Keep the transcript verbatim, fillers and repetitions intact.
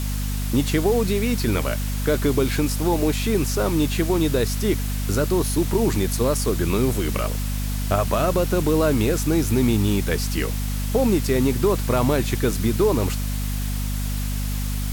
Ничего удивительного, как и большинство мужчин, сам ничего не достиг, зато супружницу особенную выбрал. А баба-то была местной знаменитостью. Помните анекдот про мальчика с бидоном,